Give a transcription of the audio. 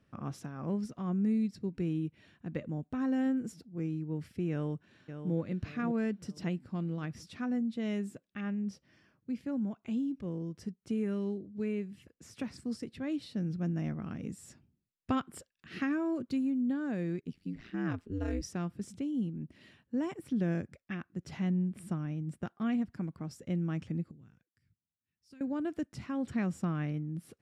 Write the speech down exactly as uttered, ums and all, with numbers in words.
ourselves, our moods will be a bit more balanced. We will feel more empowered to take on life's challenges, and we feel more able to deal with stressful situations when they arise. But how do you know if you have low self-esteem? Let's look at the ten signs that I have come across in my clinical work. So one of the telltale signs